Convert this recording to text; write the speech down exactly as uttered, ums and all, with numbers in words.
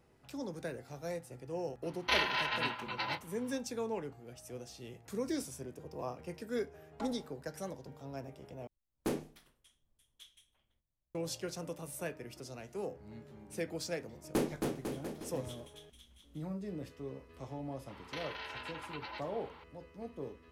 今日の舞台で輝いてたけど、踊ったり歌ったりっていうのがまた全然違う能力が必要だし、プロデュースするってことは結局見に行くお客さんのことも考えなきゃいけない。常識をちゃんと携えてる人じゃないと成功しないと思うんですよ。客観的なね。そうです。日本人の人パフォーマーさんたちが活躍する場をもっともっと